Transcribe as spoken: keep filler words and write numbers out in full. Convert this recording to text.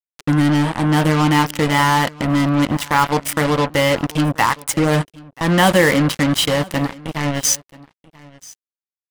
and then a, another one after that, and then went and traveled for a little bit and came back to a, another internship, and I think I was